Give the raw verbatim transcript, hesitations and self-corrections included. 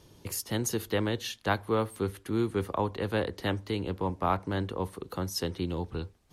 Extensive damage Duckworth withdrew without ever attempting a bombardment of Constantinople.